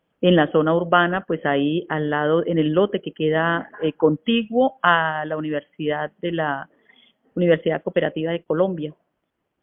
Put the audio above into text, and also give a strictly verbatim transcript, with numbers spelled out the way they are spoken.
En la zona urbana, pues ahí al lado, en el lote que queda eh, contiguo a la Universidad de la Universidad Cooperativa de Colombia.